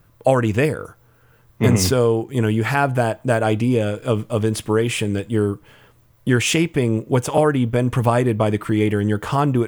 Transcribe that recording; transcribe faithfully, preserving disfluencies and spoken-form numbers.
already there. Mm-hmm. And so, you know, you have that, that idea of, of inspiration that you're, you're shaping what's already been provided by the creator, and your conduit